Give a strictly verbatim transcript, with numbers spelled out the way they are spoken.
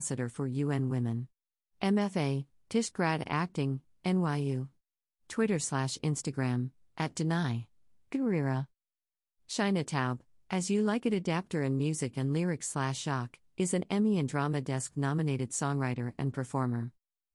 Ambassador for U N Women. M F A, Tishgrad Acting, N Y U. Twitter slash Instagram, at Deny. Gurira. Shaina Taub, As You Like It adapter in music and lyrics slash shock, is an Emmy and Drama Desk nominated songwriter and performer.